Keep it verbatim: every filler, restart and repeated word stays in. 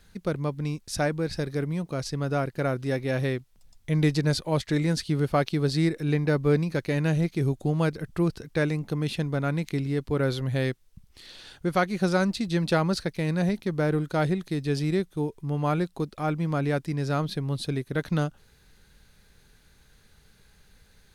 पर मबनी साइबर सरगर्मियों का जिम्मेदार करार दिया गया है। इंडिजिनस ऑस्ट्रेलियंस की वफाकी वजीर लिंडा बर्नी का कहना है कि हुकूमत ट्रूथ टेलिंग कमीशन बनाने के लिए पुरज़्म है। वफाकी खजानची जिम चामस का कहना है कि बैरुल काहिल के जजीरे को ममालिक को आलमी मालियाती निज़ाम से मुंसलिक रखना